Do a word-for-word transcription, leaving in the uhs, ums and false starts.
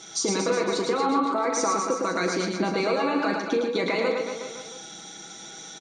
Sime praegused jaamad kaheksa aastat tagasi, nad ei ole veel katki ja käivad